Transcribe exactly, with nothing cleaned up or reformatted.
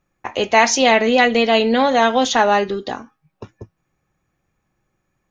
eta Asia erdialderaino dago zabalduta.